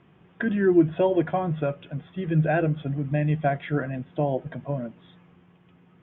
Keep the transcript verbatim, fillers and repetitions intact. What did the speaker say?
Goodyear would sell the concept and Stevens Adamson would manufacture and install the components.